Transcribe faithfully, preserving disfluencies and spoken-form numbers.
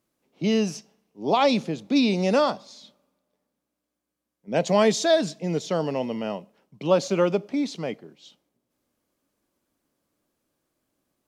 His life is being in us. And that's why he says in the Sermon on the Mount, blessed are the peacemakers.